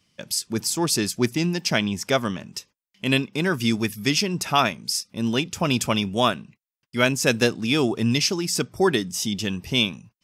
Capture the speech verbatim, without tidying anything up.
with sources within the Chinese government. In an interview with Vision Times in late twenty twenty-one, Yuan said that Liu initially supported Xi Jinping,